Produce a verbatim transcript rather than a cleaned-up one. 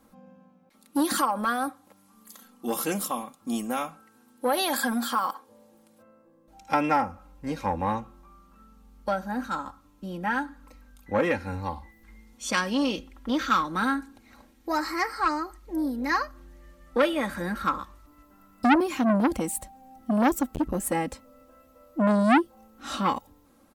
你好吗？我很好，你呢？我也很好。安娜，你好吗？我很好，你呢？我也很好。小玉，你好吗？我很好，你呢？我也很好。You may have noticed lots of people said 你好